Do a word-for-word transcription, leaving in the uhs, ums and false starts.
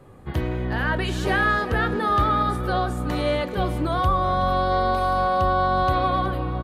Aby siam pragnął, to śnieg, to znowu.